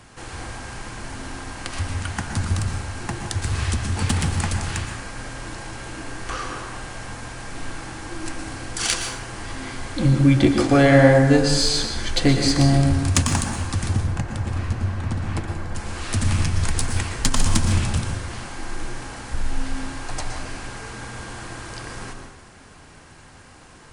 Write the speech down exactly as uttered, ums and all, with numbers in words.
And we declare this, which takes in